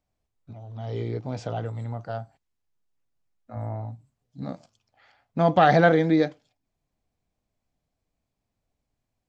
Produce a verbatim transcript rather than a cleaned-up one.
No, nadie vive con el salario mínimo acá. No, no, no pagues el arriendo y ya.